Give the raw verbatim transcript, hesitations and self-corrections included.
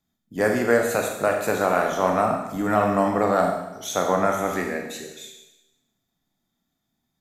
Hi ha diverses platges a la zona i un alt nombre de segones residències.